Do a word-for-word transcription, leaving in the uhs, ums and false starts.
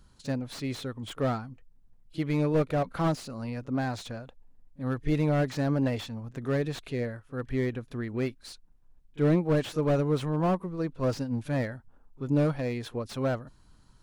extent of sea circumscribed, keeping a lookout constantly at the masthead, and repeating our examination with the greatest care for a period of three weeks, during which the weather was remarkably pleasant and fair, with no haze whatsoever.